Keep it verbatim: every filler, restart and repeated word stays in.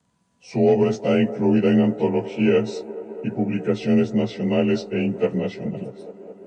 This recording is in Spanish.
Su obra está incluida en antologías y publicaciones nacionales e internacionales.